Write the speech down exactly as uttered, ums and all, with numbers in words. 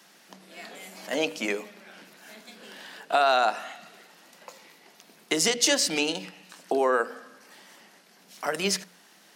Yes. Thank you. Uh, is it just me, or are these